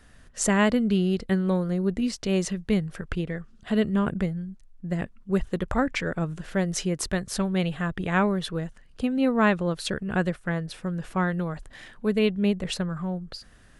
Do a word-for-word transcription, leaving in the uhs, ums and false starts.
Sad indeed and lonely would these days have been for Peter, had it not been that with the departure of the friends he had spent so many happy hours with, came the arrival of certain other friends from the far north, where they had made their summer homes.